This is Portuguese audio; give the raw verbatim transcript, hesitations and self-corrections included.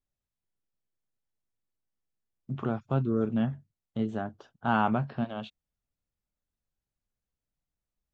Pro arpoador, né? Exato. Ah, bacana, eu acho.